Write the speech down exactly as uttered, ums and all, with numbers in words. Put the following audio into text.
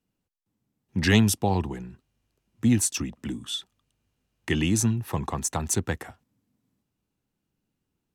James Baldwin, Beale Street Blues. Gelesen von Constanze Becker.